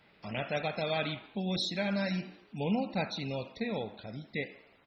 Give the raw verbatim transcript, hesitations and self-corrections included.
あなた方は律法を知らない者たちの手を借りて、